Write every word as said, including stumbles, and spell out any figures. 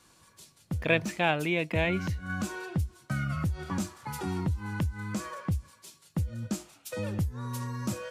Keren sekali ya guys.